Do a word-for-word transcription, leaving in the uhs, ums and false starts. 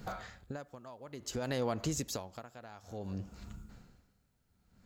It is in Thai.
และผลออกว่าติดเชื้อในวันที่สิบสองกรกฎาคม